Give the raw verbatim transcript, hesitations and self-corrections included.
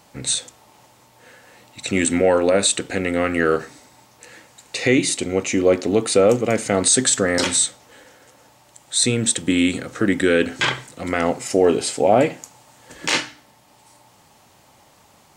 You can use more or less depending on your taste and what you like the looks of, but I found six strands seems to be a pretty good amount for this fly.